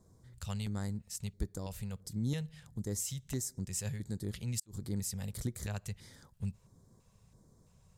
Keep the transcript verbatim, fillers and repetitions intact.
kann ich mein Snippet daraufhin optimieren und er sieht es und es erhöht natürlich in die Suchergebnisse meine Klickrate und